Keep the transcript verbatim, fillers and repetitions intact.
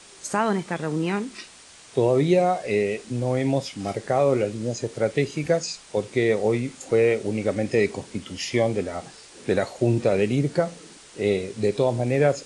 en esta reunión? Todavía eh, no hemos marcado las líneas estratégicas porque hoy fue únicamente de constitución de la, de la Junta del I R C A. Eh, de todas maneras,